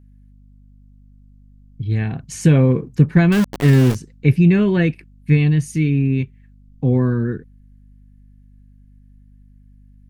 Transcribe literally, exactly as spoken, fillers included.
Yeah. So the premise is if you know like fantasy or